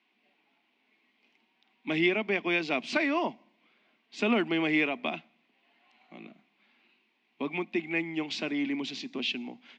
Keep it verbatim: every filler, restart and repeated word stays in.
Mahirap eh, Kuya Zap. Sa'yo. Sa Lord, may mahirap ba? Wala. Huwag mong tignan yung sarili mo sa sitwasyon mo.